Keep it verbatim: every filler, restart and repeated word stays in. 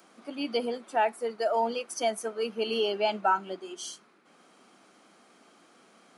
Typically, the hill tracts are the only extensively hilly area in Bangladesh.